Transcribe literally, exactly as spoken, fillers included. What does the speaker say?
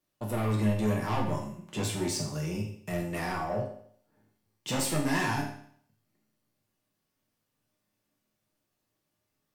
that I was going to do an album just recently, and now, just from that,